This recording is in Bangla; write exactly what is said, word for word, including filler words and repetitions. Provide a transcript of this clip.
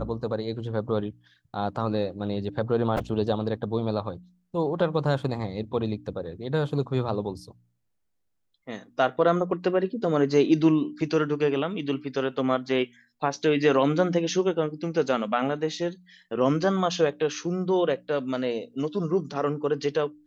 বলতে পারি একুশে ফেব্রুয়ারি। আহ তাহলে মানে এই যে ফেব্রুয়ারি মাস জুড়ে যে আমাদের একটা বই মেলা হয়, তো ওটার কথা আসলে হ্যাঁ এরপরে লিখতে পারি আর কি। এটা আসলে খুবই ভালো বলছো। হ্যাঁ, তারপরে আমরা করতে পারি কি, তোমার এই যে ঈদুল ফিতরে ঢুকে গেলাম। ঈদুল ফিতরে তোমার যে ফার্স্টে ওই যে রমজান থেকে শুরু করে, কারণ কি তুমি তো জানো বাংলাদেশের রমজান মাসও একটা সুন্দর একটা মানে নতুন রূপ ধারণ করে, যেটা